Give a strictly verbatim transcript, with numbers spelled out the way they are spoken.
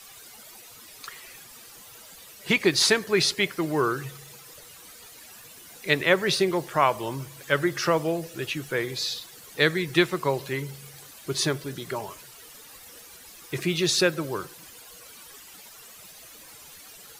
He could simply speak the word, and every single problem, every trouble that you face, every difficulty would simply be gone. If he just said the word.